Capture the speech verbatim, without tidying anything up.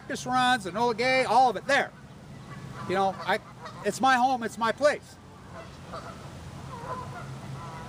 practice runs, Enola Gay, all of it there. You know, I, it's my home, it's my place.